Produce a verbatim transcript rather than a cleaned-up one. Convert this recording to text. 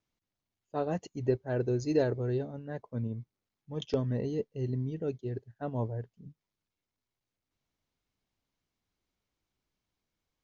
فقط ایده پردازی درباره آن نکنیم. ما جامعه علمی را گرد هم آوردیم.